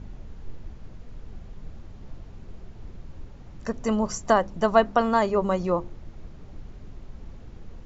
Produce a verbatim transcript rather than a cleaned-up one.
как ты мог встать давай пана е мое